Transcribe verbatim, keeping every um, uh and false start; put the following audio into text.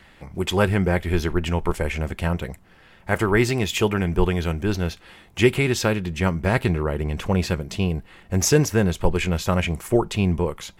which led him back to his original profession of accounting. After raising his children and building his own business, J K decided to jump back into writing in twenty seventeen, and since then has published an astonishing fourteen books.